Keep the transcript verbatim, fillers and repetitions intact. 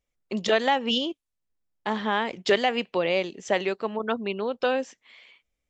Yo la vi, ajá, yo la vi por él. Salió como unos minutos